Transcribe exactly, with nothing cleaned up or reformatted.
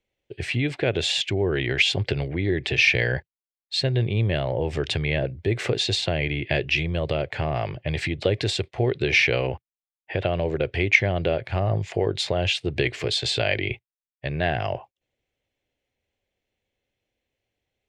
If you've got a story or something weird to share, send an email over to me at bigfoot society at gmail dot com. And if you'd like to support this show, head on over to patreon.com forward slash the Bigfoot Society. And now,